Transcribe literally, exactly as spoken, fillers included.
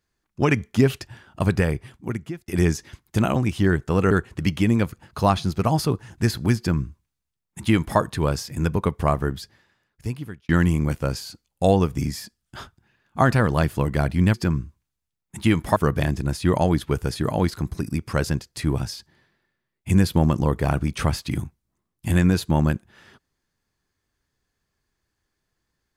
What a gift of a day. What a gift it is to not only hear the letter, the beginning of Colossians, but also this wisdom that you impart to us in the book of Proverbs. Thank you for journeying with us all of these, our entire life, Lord God. You never that you impart or abandon us. You're always with us. You're always completely present to us. In this moment, Lord God, we trust you. And in this moment,